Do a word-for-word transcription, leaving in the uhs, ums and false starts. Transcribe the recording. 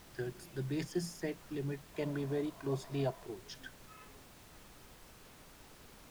methods, the basis set limit can be very closely approached.